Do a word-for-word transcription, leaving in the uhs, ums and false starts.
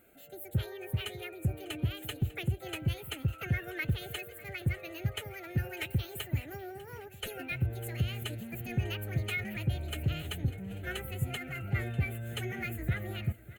Piece of K in the Scotty, I be took in the backseat. Right took in the basement. In love with my case, but feel like jumping in the pool and I'm knowing I can't swim. Ooh, you about to get your ass beat. But still in that twenty dollars, like baby just asked me. Mama said she loved our flow, plus when the lights was off, we had to